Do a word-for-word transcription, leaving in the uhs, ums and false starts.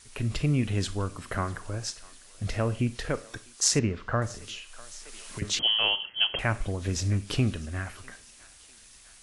continued his work of conquest until he took the city of Carthage, which was the capital of his new kingdom in Africa.